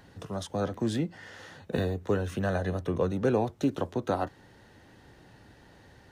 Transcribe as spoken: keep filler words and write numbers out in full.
per una squadra così. Eh, poi al finale è arrivato il gol di Belotti, troppo tardi.